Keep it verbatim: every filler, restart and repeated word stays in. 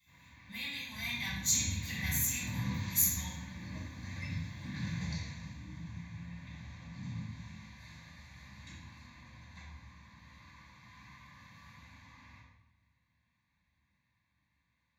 Mimi huenda mjini kila siku isipo.